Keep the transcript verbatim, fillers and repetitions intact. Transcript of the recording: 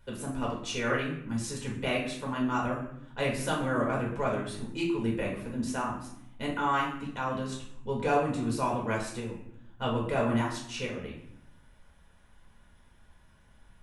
lives on public charity. My sister begs for my mother. I have somewhere or other brothers who equally beg for themselves. And I, the eldest, will go and do as all the rest do. I will go and ask charity.